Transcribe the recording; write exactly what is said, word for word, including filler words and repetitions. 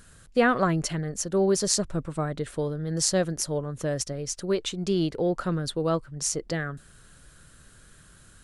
The outlying tenants had always a supper provided for them in the servants' hall on Thursdays, to which, indeed, all comers were welcome to sit down.